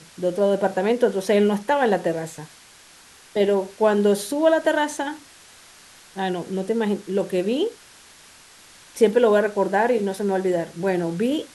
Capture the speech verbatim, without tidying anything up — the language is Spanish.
de otro departamento, entonces él no estaba en la terraza. Pero cuando subo a la terraza, ah, no, no te imaginas, lo que vi, siempre lo voy a recordar y no se me va a olvidar. Bueno, vi